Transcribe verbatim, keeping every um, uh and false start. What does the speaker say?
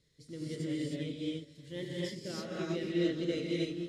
इसने मुझे सजेस्ट किया कि फ्रेंड्स इसी तरह आपकी भी अर्निंग होती रहेगी।